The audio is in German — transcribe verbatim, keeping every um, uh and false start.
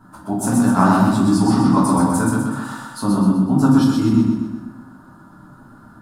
Prozesse da, die sowieso schon überzeugt sind, sondern unser Bestreben